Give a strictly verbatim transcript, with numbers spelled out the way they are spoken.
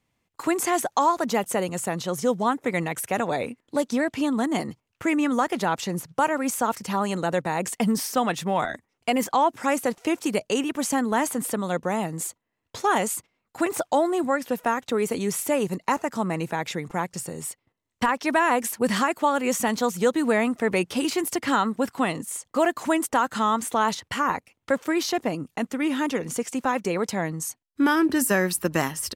Quince has all the jet-setting essentials you'll want for your next getaway, like European linen, premium luggage options, buttery soft Italian leather bags, and so much more. And is all priced at fifty to eighty percent less than similar brands. Plus, Quince only works with factories that use safe and ethical manufacturing practices. Pack your bags with high-quality essentials you'll be wearing for vacations to come with Quince. Go to quince.com slash pack for free shipping and three sixty-five day returns. Mom deserves the best,